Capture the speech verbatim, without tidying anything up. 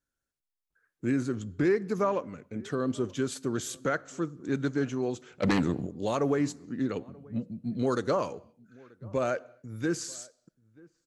This is big development in terms of just the respect for individuals. I mean, a lot of ways, you know, more to go, but this